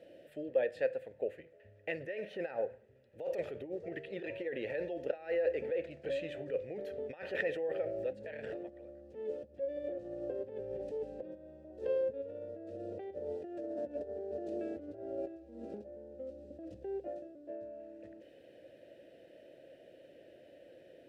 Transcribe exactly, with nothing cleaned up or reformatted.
voel bij het zetten van koffie. En denk je nou, wat een gedoe, moet ik iedere keer die hendel draaien, ik weet niet precies hoe dat moet. Maak je geen zorgen, dat is erg gemakkelijk.